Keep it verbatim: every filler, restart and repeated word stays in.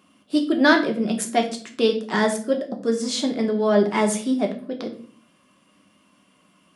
He could not even expect to take as good a position in the world as he had quitted.